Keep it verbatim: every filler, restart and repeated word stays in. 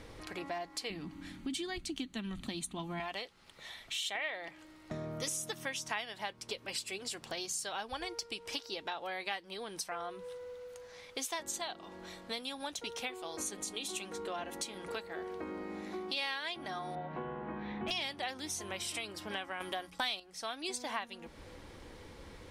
pretty bad too. Would you like to get them replaced while we're at it? Sure. This is the first time I've had to get my strings replaced, so I wanted to be picky about where I got new ones from. Is that so? Then you'll want to be careful, since new strings go out of tune quicker. Yeah, I know. And I loosen my strings whenever I'm done playing, so I'm used to having to